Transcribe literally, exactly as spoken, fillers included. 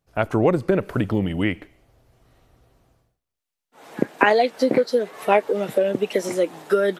after what has been a pretty gloomy week. I like to go to the park with my family because it's like good